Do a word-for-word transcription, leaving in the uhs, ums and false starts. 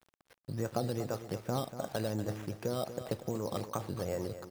بقدر ضغطك على نفسك تكون القفزة يعني